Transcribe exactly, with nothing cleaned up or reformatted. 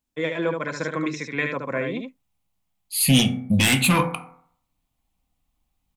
¿Hay algo para hacer con bicicleta por ahí? Sí, de hecho,